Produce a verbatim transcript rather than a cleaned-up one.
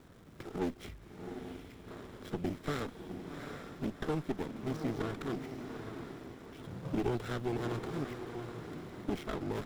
approach. So before be confident, this is our country. We don't have any other country. We shall not